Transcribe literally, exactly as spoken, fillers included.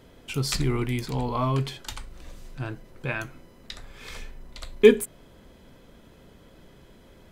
Just zero these all out and bam. It's